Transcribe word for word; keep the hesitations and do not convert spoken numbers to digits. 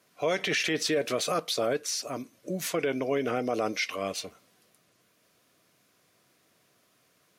Heute steht sie etwas abseits am Ufer der Neuenheimer Landstraße.